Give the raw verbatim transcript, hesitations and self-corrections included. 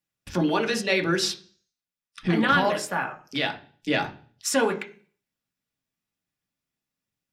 from one of his neighbors. Who Anonymous, called, though. Yeah, yeah. So it...